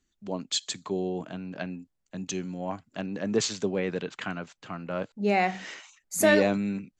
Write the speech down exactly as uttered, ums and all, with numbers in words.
want to go and and and do more, and and this is the way that it's kind of turned out. Yeah. So the, um